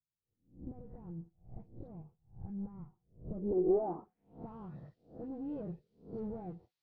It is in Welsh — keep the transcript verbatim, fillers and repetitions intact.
Morgan, eto, yma, defnyddio, bach, yn wir, dywed.